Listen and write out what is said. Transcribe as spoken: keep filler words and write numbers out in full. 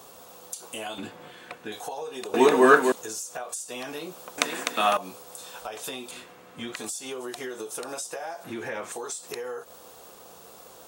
and the quality of the woodwork is outstanding. Um, I think you can see over here the thermostat. You have forced air